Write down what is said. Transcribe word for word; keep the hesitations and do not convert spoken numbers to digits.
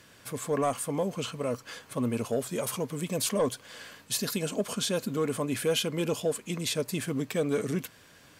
Voor, voor laag vermogensgebruik van de Middelgolf die afgelopen weekend sloot. De stichting is opgezet door de van diverse Middelgolf-initiatieven bekende Ruud